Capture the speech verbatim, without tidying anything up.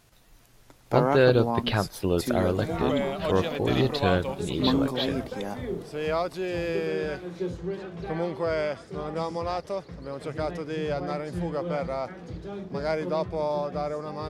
One-third of the councillors are elected for a four-year term in each election. Sì, oggi comunque non abbiamo mollato, abbiamo cercato di andare in fuga per magari dopo dare una mano.